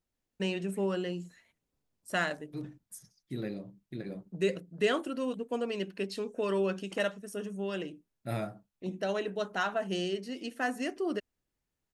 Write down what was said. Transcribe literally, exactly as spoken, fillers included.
meio de vôlei, sabe? Putz, que legal, que legal. De- dentro do, do condomínio, porque tinha um coroa aqui que era professor de vôlei. Ah, Então ele botava a rede e fazia tudo.